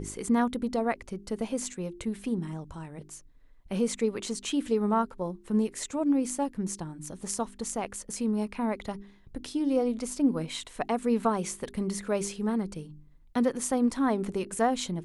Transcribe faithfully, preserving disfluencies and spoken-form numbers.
This is now to be directed to the history of two female pirates, a history which is chiefly remarkable from the extraordinary circumstance of the softer sex assuming a character peculiarly distinguished for every vice that can disgrace humanity, and at the same time for the exertion of